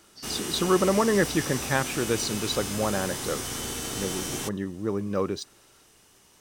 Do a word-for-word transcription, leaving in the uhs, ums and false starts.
So, so Ruben, I'm wondering if you can capture this in just like one anecdote, you know, when you really noticed